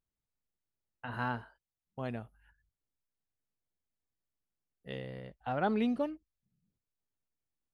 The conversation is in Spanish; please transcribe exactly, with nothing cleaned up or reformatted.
Ajá. Bueno, eh, Abraham Lincoln.